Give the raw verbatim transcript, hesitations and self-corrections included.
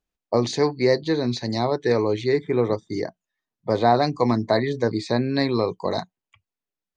Als seus viatges ensenyava teologia i filosofia, basada en comentaris d'Avicenna i l'Alcorà.